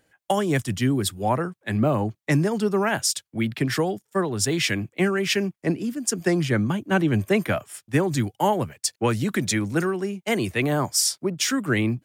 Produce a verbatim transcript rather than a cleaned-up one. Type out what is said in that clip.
All you have to do is water and mow, and they'll do the rest. Weed control, fertilization, aeration, and even some things you might not even think of. They'll do all of it, while you can do literally anything else. With TruGreen,